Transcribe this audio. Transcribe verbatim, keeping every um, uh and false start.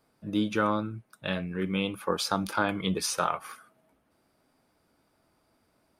Dijon and remained for some time in the south.